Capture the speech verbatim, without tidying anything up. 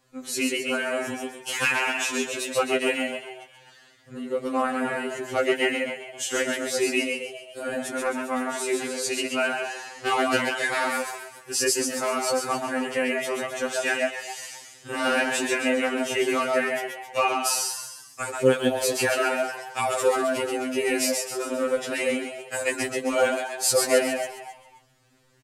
See the cash, you just plug it in. And you go behind, you can plug it in straight to a C D. Then turn on the phone, using the C D player. Now I don't have the system card, so I can't play any games on it just yet. And I actually don't even have a key card game, but I put it all together after I was kicking the gears a little bit of a clean, and it didn't work. So again,